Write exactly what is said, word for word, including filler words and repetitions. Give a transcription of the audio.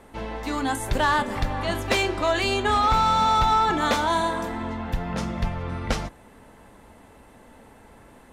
Di una strada che svincoli non ha.